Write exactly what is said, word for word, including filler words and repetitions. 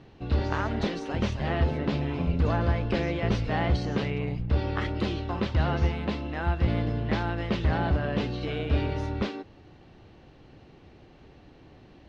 I'm just like Stephanie. Do I like her? Yeah, especially. I keep on loving and loving and loving other days.